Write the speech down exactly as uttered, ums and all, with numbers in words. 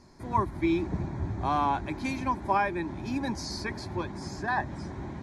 four feet, uh, occasional five and even six foot sets.